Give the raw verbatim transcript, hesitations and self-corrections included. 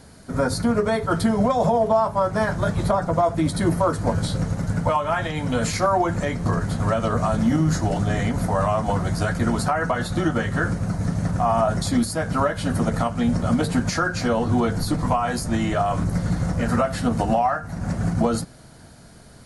The Studebaker two will hold off on that and let you talk about these two first ones. Well, a guy named uh, Sherwood Egbert, a rather unusual name for an automotive executive, was hired by Studebaker uh, to set direction for the company. Uh, Mister Churchill, who had supervised the um, introduction of the Lark, was